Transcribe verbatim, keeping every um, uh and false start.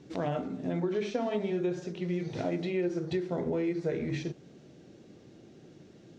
front. And we're just showing you this to give you ideas of different ways that you should